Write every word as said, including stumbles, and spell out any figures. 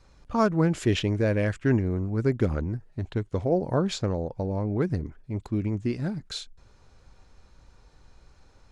Pod went fishing that afternoon with a gun and took the whole arsenal along with him, including the axe.